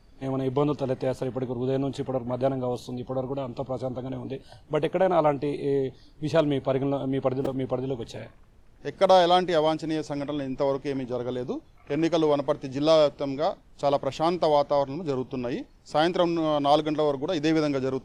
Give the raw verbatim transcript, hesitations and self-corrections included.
ఏమైనా ఇబ్బందులు తలెత్తే సార్ ఇప్పటికి ఉదయం నుంచి ఇప్పటివరకు మధ్యాహ్నంగా వస్తుంది, ఇప్పటివరకు కూడా అంత ప్రశాంతంగానే ఉంది. బట్ ఎక్కడైనా అలాంటి విషయాలు మీ పరిధిలో మీ పరిధిలో మీ పరిధిలోకి వచ్చాయి? ఎక్కడ ఎలాంటి అవాంఛనీయ సంఘటనలు ఇంతవరకు ఏమీ జరగలేదు. ఎన్నికలు వనపర్తి జిల్లా వ్యాప్తంగా చాలా ప్రశాంత వాతావరణంలో జరుగుతున్నాయి. సాయంత్రం నాలుగు గంటల వరకు కూడా ఇదే విధంగా జరుగుతుంది.